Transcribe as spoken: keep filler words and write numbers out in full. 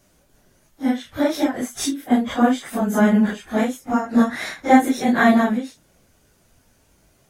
Der Sprecher ist tief enttäuscht von seinem Gesprächspartner, der sich in einer wichtigen